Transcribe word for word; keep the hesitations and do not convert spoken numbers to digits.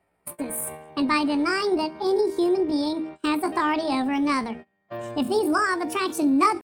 and by denying that any human being has authority over another. If these law of attraction nuts